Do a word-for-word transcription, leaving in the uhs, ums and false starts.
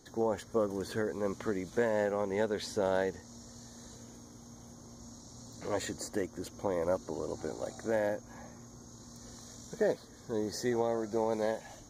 Squash bug was hurting them pretty bad on the other side. I should stake this plant up a little bit like that. Okay, so you see why we're doing that.